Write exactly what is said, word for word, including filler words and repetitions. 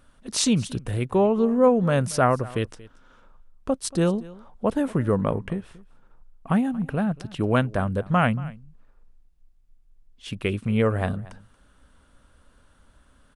It seems to take all the romance out of it. But still, whatever your motive, I am glad that you went down that mine." She gave me her hand.